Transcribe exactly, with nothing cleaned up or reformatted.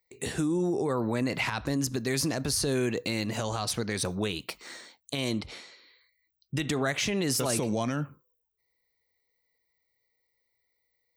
who or when it happens, but there's an episode in Hill House where there's a wake, and the direction is That's like the oneer.